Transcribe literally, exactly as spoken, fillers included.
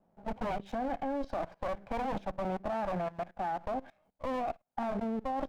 Vacation è un software che riesce a penetrare nel mercato e ad imporre